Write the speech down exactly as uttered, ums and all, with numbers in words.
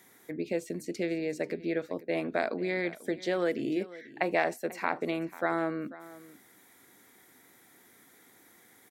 because sensitivity is like a beautiful thing, but weird fragility, I guess, that's happening from